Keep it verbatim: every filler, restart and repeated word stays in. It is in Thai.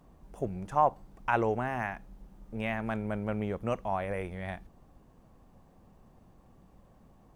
ผมชอบอโรมาเงี้ยมันมันมันมีแบบโน้ตออยอะไรอย่างเงี้ย